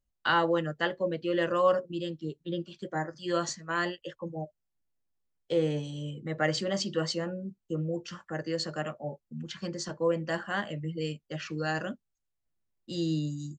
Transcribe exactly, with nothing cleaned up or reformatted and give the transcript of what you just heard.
ah, bueno, tal cometió el error, miren que, miren que este partido hace mal, es como, eh, me pareció una situación que muchos partidos sacaron, o mucha gente sacó ventaja en vez de, de ayudar, y,